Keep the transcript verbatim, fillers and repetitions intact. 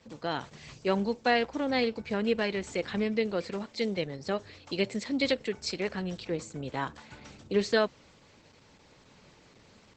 가 영국발 코로나십구 변이 바이러스에 감염된 것으로 확진되면서 이 같은 선제적 조치를 강행키로 했습니다. 이로써